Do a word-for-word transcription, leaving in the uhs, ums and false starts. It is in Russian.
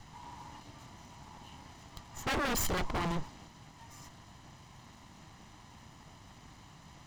форма силикона.